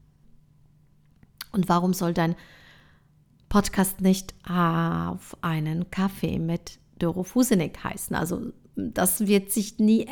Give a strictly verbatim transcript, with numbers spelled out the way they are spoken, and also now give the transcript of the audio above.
Und warum soll dein Podcast nicht auf einen Kaffee mit Doro Fusenek heißen? Also das wird sich nie